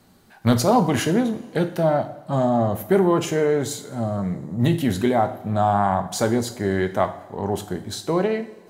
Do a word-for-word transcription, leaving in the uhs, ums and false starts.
Национал-большевизм – это, в первую очередь, некий взгляд на советский этап русской истории,